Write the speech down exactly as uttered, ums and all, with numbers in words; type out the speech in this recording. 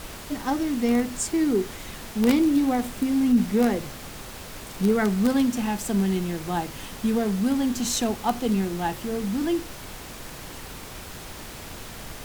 other there too. When you are feeling good, you are willing to have someone in your life. You are willing to show up in your life. You are willing